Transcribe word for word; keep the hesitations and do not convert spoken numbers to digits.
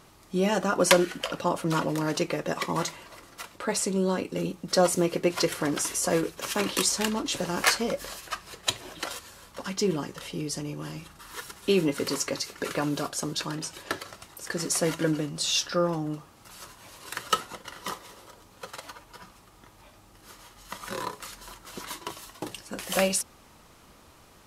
Yeah, that was, a, apart from that one where I did go a bit hard, pressing lightly does make a big difference. So thank you so much for that tip. But I do like the fuse anyway, even if it does get a bit gummed up sometimes. It's because it's so blooming strong. So that's the base.